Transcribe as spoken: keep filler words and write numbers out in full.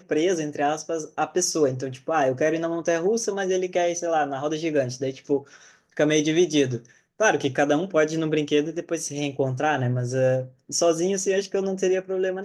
preso, entre aspas, a pessoa. Então, tipo, ah, eu quero ir na montanha-russa, mas ele quer ir, sei lá, na roda gigante. Daí, tipo, fica meio dividido. Claro que cada um pode ir no brinquedo e depois se reencontrar, né? Mas uh, sozinho, assim, acho que eu não teria problema